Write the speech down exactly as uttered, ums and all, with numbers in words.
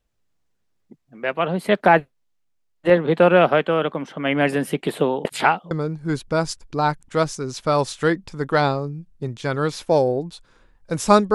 ব্যাপার হয়েছে কাজের ভিতরে হয়তো এরকম সময় ইমার্জেন্সি কিছু women whose best black dresses fell straight to the ground in generous folds and sunburned